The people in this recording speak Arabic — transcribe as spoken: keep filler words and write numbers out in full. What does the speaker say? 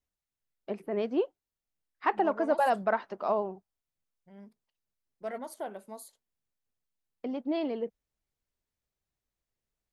السنه دي حتى لو بره كذا مصر. بلد براحتك. اه مم. بره مصر ولا في مصر؟ الاثنين.